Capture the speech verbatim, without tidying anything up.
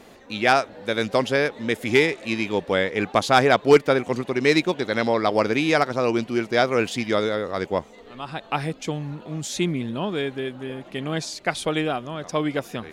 Y ya desde entonces me fijé y digo, pues el pasaje, la puerta del consultorio médico, que tenemos la guardería, la casa de la juventud y el teatro, es el sitio adecuado. Además has hecho un, un símil, ¿no? De, de, de que no es casualidad, ¿no? Esta ubicación.